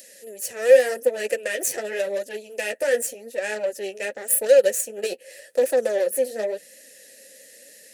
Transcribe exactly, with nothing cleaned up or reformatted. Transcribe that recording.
女强人，作为一个男强人，我就应该断情绝爱，我就应该把所有的心力都放到我自己身上。我